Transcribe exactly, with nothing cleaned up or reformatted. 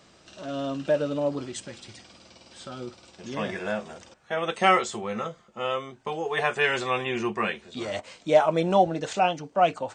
um, better than I would have expected. So yeah. Try and get it out now. Okay, well the carrot's a winner, um, but what we have here is an unusual break, isn't yeah. it? Yeah, I mean normally the flange will break off